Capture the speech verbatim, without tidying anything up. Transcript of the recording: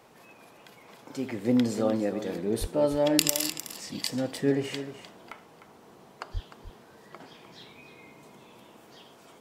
Die Gewinde sollen ja wieder lösbar sein. Das sieht sie natürlich.